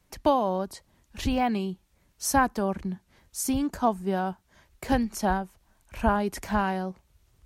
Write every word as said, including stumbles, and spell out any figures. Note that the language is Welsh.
bod rhieni, Sadwrn, sy'n cofio, cyntaf, rhaid cael.